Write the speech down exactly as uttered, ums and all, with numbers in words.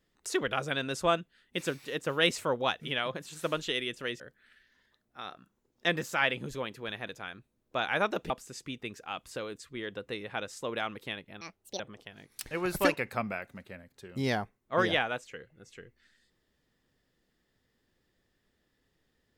Super doesn't in this one. It's a it's a race for what, you know? It's just a bunch of idiots racing. Um, and deciding who's going to win ahead of time. But I thought that helps to speed things up, so it's weird that they had a slow down mechanic and a speed up mechanic. It was like a comeback mechanic too. Yeah. Or yeah, yeah that's true. That's true.